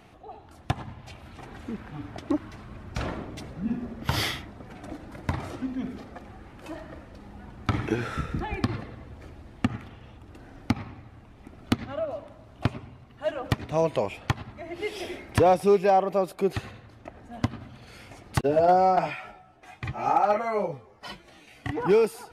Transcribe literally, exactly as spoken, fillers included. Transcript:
Тавал тавал. За сүүлийн арван таван секунд. За. Арав. Yes.